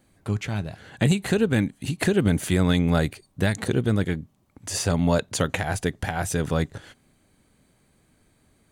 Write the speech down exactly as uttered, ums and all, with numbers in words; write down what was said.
Go try that. And he could have been, he could have been feeling like that could have been like a somewhat sarcastic, passive, like,